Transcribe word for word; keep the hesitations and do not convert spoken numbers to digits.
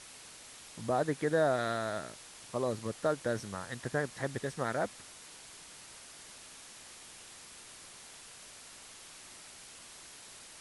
وبعد كده خلاص بطلت اسمع. انت طيب بتحب تسمع راب؟